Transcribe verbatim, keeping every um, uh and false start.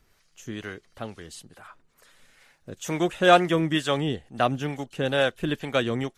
주의를 당부했습니다. 중국 해안경비정이 남중국해 내 필리핀과 영육